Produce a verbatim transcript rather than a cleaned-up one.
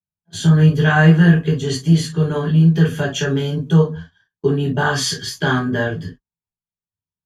Sono i driver che gestiscono l'interfacciamento con i bus standard.